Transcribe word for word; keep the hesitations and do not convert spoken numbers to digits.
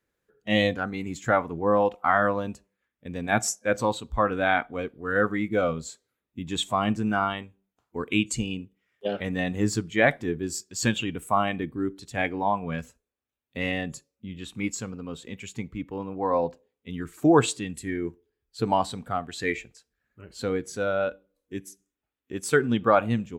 And I mean, he's traveled the world, Ireland, and then that's that's also part of that. Wherever he goes, he just finds a nine or eighteen, yeah. and then his objective is essentially to find a group to tag along with, and you just meet some of the most interesting people in the world, and you're forced into some awesome conversations. Nice. So it's uh it's it's certainly brought him joy.